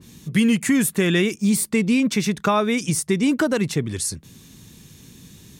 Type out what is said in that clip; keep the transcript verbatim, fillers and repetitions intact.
bin iki yüz T L'ye istediğin çeşit kahveyi istediğin kadar içebilirsin.